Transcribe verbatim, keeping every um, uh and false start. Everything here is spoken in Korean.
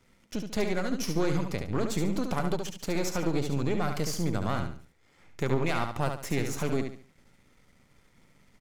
주택이라는 주거의 형태, 물론 지금도 단독주택에 살고 계신 분들이 많겠습니다만 대부분이 아파트에서 살고 있